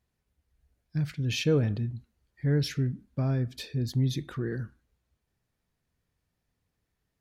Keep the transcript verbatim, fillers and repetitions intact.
After the show ended, Harris revived his music career.